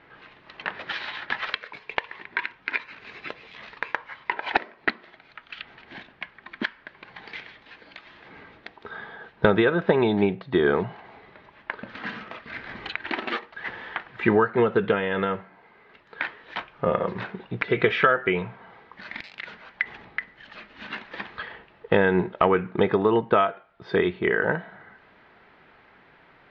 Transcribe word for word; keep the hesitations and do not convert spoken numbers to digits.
Now the other thing you need to do, if you're working with a Diana, um, you take a Sharpie and I would make a little dot, say here,